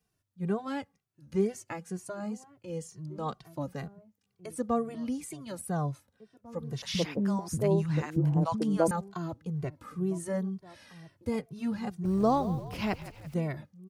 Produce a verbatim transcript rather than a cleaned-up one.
You know what? This exercise is not for them. It's about releasing yourself from the shackles that you have been locking yourself up in that prison that you have long kept there